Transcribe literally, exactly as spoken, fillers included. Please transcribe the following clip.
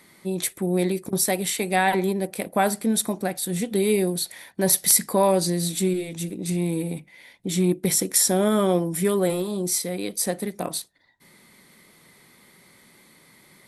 E, tipo, ele consegue chegar ali naque- quase que nos complexos de Deus, nas psicoses de, de, de, de perseguição, violência e etc e tal.